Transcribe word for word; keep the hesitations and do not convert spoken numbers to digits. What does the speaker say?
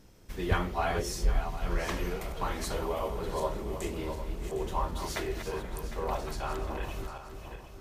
The young players around you are playing so well as well. I think we've been here four times this year for, for Rising Star.